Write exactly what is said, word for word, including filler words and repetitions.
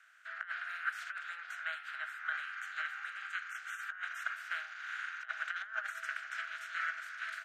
and we were struggling to make enough money to live, and we needed to find something that would allow us to continue to live in this beautiful